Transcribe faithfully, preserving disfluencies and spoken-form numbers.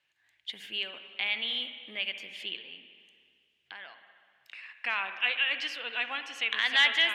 to feel any negative feeling at all. God, I, I just, I wanted to say this. And not just